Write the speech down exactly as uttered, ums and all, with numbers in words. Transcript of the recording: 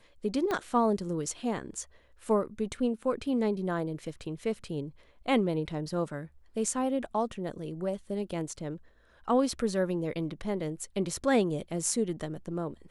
They did not fall into Louis' hands, for between fourteen ninety-nine and fifteen fifteen, and many times over, they sided alternately with and against him, always preserving their independence and displaying it as suited them at the moment.